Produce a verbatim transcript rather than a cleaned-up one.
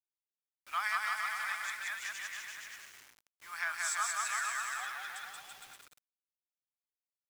But I have things against you. You have something